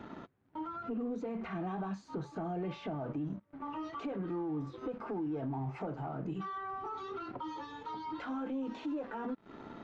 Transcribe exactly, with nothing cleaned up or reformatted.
روز طرب است و سال شادی که امروز به کوی ما فتادی. تاریکی غم